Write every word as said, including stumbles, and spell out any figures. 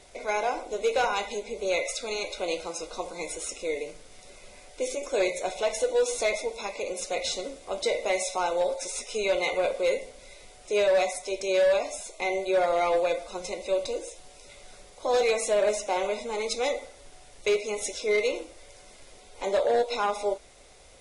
RADA, the Vigor I P P V X twenty-eight twenty comes with comprehensive security. This includes a flexible stateful packet inspection, object-based firewall to secure your network with, DOS, DDoS, and U R L web content filters, quality of service bandwidth management, V P N security, and the all-powerful